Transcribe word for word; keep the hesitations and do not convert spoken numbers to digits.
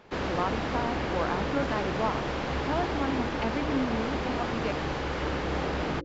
Pilates class, or outdoor guided walk, Peloton has everything you need to help you get